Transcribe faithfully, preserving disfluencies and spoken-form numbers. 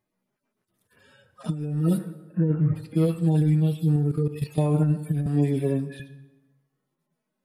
Además, los rocíos malignos y muy rojos abren eran muy diferentes.